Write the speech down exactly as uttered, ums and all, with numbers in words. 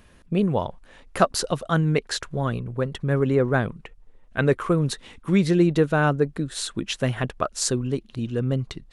Meanwhile, cups of unmixed wine went merrily around, and the crones greedily devoured the goose which they had but so lately lamented.